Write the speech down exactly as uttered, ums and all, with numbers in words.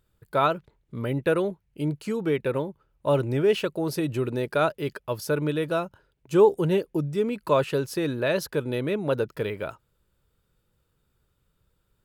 सरकार मेंटरों, इन्क्यूबेटरों और निवेशकों से जुड़ने का एक अवसर मिलेगा, जो उन्हें उद्यमी कौशल से लैस करने में मदद करेगा।